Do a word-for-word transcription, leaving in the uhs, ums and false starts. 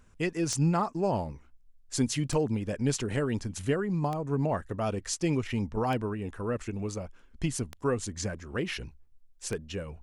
It is not long since you told me that Mister Harrington's very mild remark about extinguishing bribery and corruption was a piece of gross exaggeration, said Joe.